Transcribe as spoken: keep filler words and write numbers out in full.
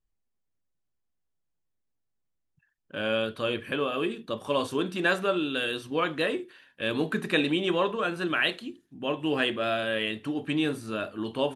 آه طيب حلو قوي. طب خلاص، وانتي نازله الاسبوع الجاي آه ممكن تكلميني برضو انزل معاكي برضو، هيبقى يعني تو اوبينيونز لطاف